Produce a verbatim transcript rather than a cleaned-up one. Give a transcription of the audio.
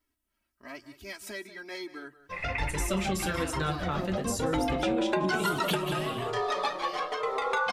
Right? You can't say to your neighbor, it's a social service nonprofit that serves the Jewish community.